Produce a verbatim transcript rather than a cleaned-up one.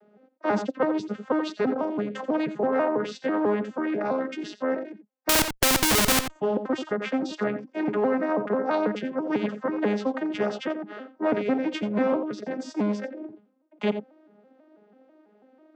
Aspirin is the first and only twenty-four hour steroid-free allergy spray. Full prescription strength indoor and outdoor allergy relief from nasal congestion, runny and itchy nose, and sneezing.